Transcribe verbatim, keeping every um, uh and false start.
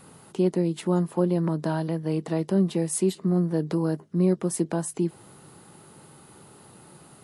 Tjetër i quan folje modale dhe i trajton gjerësisht mund dhe duhet, mirë po sipas tij